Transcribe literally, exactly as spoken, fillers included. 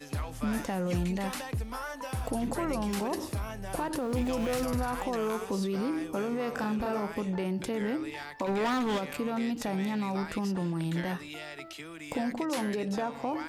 Mutalwenda. Ku Nkulungo kwata oluguudo oluvaako olwokubiri oluva e Kampala okudda Entebbe obuwanvu bwa kilomita nnya n'obutundu mwenda. Ku Nkulungo eddako